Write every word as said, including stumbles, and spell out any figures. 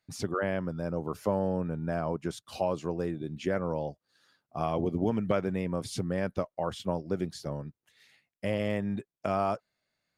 Instagram and then over phone and now just cause related in general uh, with a woman by the name of Samantha Arsenault Livingstone. And uh,